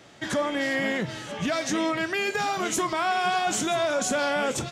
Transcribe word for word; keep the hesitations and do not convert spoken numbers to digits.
کنی یه جوری میدم تو مجلست